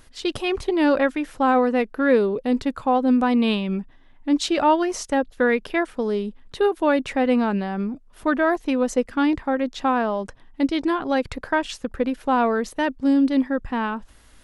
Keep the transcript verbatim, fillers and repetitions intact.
She came to know every flower that grew and to call them by name, and she always stepped very carefully to avoid treading on them, for Dorothy was a kind-hearted child and did not like to crush the pretty flowers that bloomed in her path.